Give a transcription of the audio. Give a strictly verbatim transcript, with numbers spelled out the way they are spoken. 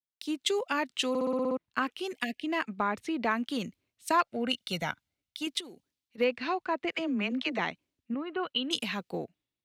ᱠᱤᱪᱩ ᱟᱨ ᱪᱳᱨ ᱟᱹᱠᱤᱱ ᱟᱹᱠᱤᱱᱟᱜ ᱵᱟᱹᱲᱥᱤ ᱰᱟᱝ ᱠᱤᱱ ᱥᱟᱵ ᱩᱨᱤᱡ ᱠᱮᱫᱟ ᱾ ᱠᱤᱪᱩ ᱨᱮᱜᱷᱟᱣ ᱠᱟᱛᱮᱫ ᱮ ᱢᱮᱱ ᱠᱮᱫᱟᱭ, ᱱᱩᱭ ᱫᱚ ᱤᱧᱤᱡ ᱦᱟᱠᱳ ᱾